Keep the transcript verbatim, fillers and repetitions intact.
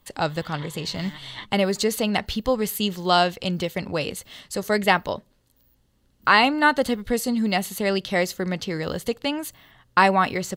of the conversation. And it was just saying that people receive love in different ways. So for example, I'm not the type of person who necessarily cares for materialistic things. I want your support.